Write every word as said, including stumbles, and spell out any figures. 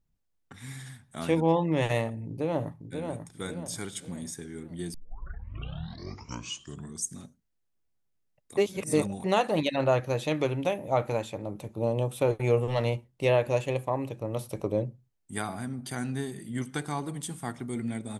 Çok Aynen. olmuyor yani. Değil mi? Değil Evet, mi? Değil ben mi? dışarı Değil çıkmayı mi? seviyorum. Geziyorum arkadaşlarım arasında. Peki Baktığın e, zaman nereden genelde arkadaşlar? Bölümden arkadaşlarına mı takılıyorsun? Yoksa yurdun hani diğer arkadaşlarıyla falan mı takılıyorsun? Nasıl takılıyorsun? ya hem kendi yurtta kaldığım için farklı bölümlerden